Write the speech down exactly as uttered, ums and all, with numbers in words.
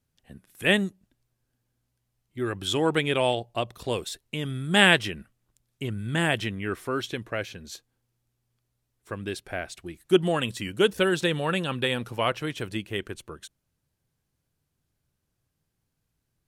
And then you're absorbing it all up close. Imagine, imagine your first impressions from this past week. Good morning to you. Good Thursday morning. I'm Dejan Kovacevic of D K Pittsburgh.